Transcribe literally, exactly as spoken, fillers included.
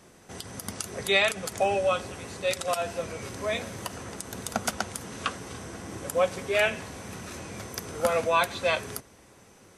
Again, the pole wants to be stabilized under the swing. And once again, we want to watch that